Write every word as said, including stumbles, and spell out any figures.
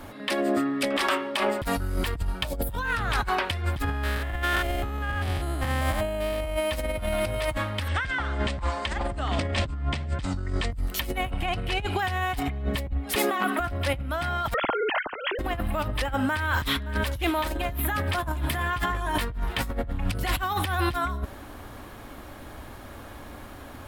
Jehovah.